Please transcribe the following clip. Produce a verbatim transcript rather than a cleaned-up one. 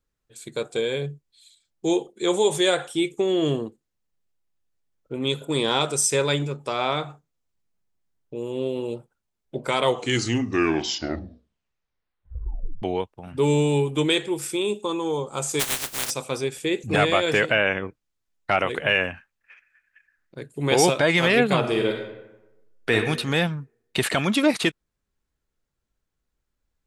Fica até. O- Eu vou ver aqui com, com minha cunhada se ela ainda tá com o karaokezinho dela, sabe? Boa, pô. Do, do meio pro fim, quando a cerveja começa a fazer efeito, Já né? A bateu. gente, É, o cara. aí, É. aí Ou começa pegue a mesmo. brincadeira. Pergunte Aí, mesmo. Que fica muito divertido.